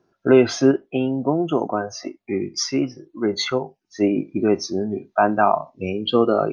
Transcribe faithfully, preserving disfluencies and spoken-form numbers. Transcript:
律师因工作关系与妻子瑞秋及一对子女搬到缅因州的